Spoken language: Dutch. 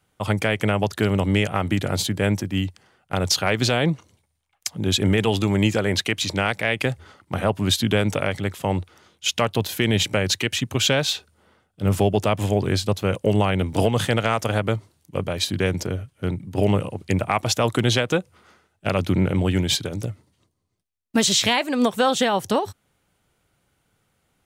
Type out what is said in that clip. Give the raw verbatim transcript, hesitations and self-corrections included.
dan gaan kijken naar wat kunnen we nog meer aanbieden aan studenten die aan het schrijven zijn. Dus inmiddels doen we niet alleen scripties nakijken, maar helpen we studenten eigenlijk van start tot finish bij het scriptieproces. En een voorbeeld daar bijvoorbeeld is dat we online een bronnengenerator hebben, waarbij studenten hun bronnen in de A P A-stijl kunnen zetten. Ja, dat doen miljoenen studenten. Maar ze schrijven hem nog wel zelf, toch?